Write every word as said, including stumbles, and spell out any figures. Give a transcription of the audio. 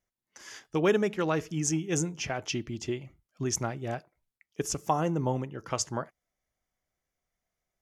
The way to make your life easy isn't ChatGPT, at least not yet. It's to find the moment your customer